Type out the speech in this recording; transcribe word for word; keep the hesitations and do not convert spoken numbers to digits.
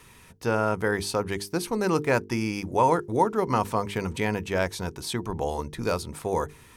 uh, various subjects. This one, they look at the wardrobe malfunction of Janet Jackson at the Super Bowl in two thousand four.